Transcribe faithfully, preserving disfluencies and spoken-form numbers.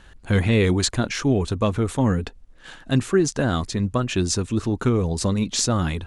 Her hair was cut short above her forehead, and frizzed out in bunches of little curls on each side.